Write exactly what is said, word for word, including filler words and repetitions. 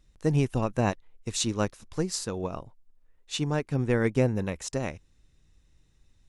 Then he thought that, if she liked the place so well, she might come there again the next day.